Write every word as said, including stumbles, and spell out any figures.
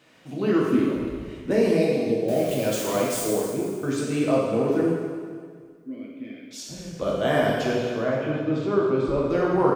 Learfield. They handle the broadcast rights for University of Northern Broadcast. But that just scratches the surface of their work.